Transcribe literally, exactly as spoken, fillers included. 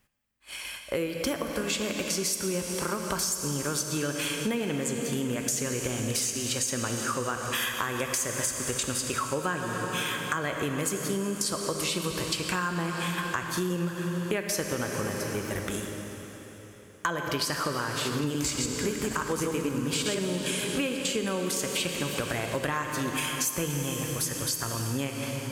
Jde o to, že existuje propastný rozdíl nejen mezi tím, jak si lidé myslí, že se mají chovat a jak se ve skutečnosti chovají, ale i mezi tím, co od života čekáme a tím, jak se to nakonec vyvrbí. Ale když zachováš vnitřní klid a pozitivní myšlení, většinou se všechno v dobré obrátí, stejně jako se to stalo mně.